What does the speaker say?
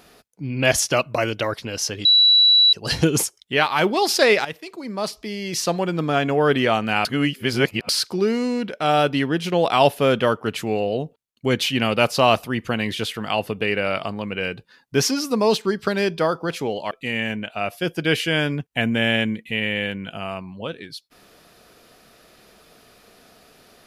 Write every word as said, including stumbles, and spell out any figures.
messed up by the darkness and he is. Yeah, I will say, I think we must be somewhat in the minority on that. We exclude uh, the original Alpha Dark Ritual, which, you know, that saw three printings just from Alpha Beta Unlimited. This is the most reprinted Dark Ritual art in uh, fifth edition, and then in, um, what is...